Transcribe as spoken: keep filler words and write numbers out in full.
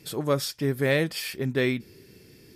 sowas gewählt, in der